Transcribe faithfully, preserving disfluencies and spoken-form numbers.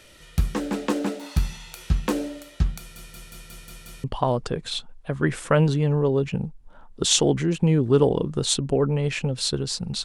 In politics, every frenzy in religion, the soldiers knew little of the subordination of citizens.